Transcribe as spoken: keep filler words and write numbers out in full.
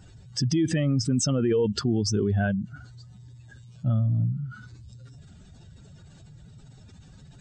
to do things than some of the old tools that we had. Um,